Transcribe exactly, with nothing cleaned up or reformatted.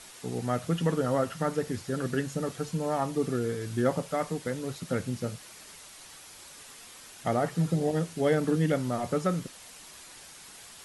وما تاخدش برضه يعني، هو تشوف واحد زي كريستيانو أربعين سنه وتحس ان هو عنده اللياقه بتاعته كانه لسه ثلاثين سنه. على عكس ممكن واي- وايان روني لما اعتزل